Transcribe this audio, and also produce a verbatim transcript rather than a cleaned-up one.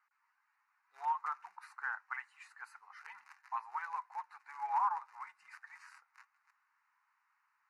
Уагадугское политическое соглашение позволило Кот-д'Ивуару выйти из кризиса.